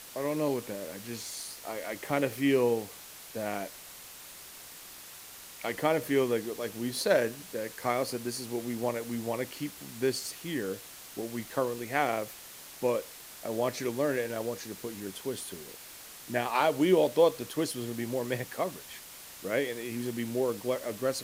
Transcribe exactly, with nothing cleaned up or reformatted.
I don't know with that. I just I, I kind of feel that I kind of feel like like we said that Kyle said this is what we want to we want to keep this here, what we currently have, but I want you to learn it and I want you to put your twist to it. Now I we all thought the twist was going to be more man coverage, right? And he was going to be more aggressive